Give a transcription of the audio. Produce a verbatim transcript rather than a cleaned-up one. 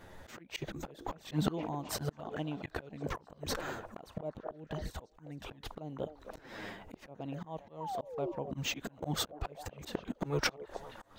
For each you can post questions or answers about any of your coding problems. That's web or desktop and includes Blender. If you have any hardware or software problems, you can also post them too, and we'll try to